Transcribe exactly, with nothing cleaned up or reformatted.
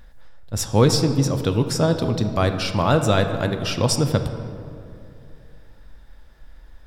Das Häuschen wies auf der Rückseite und den beiden Schmalseiten eine geschlossene Verputzung